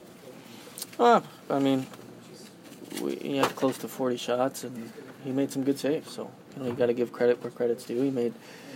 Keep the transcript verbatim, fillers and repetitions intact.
Uh, I mean, we, he had close to forty shots, and he made some good saves. So, you know, you got to give credit where credit's due. He made